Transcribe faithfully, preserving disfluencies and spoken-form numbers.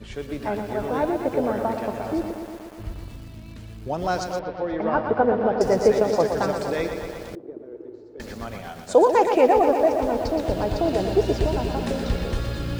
Should be I haven't taken my bath for food. One last note before you run. I have to come and do my presentation for today. So when I came, that was the first time I told them. I told them, this is what I'm happening to you.